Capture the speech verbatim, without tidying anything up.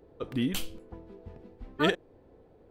Up, dude.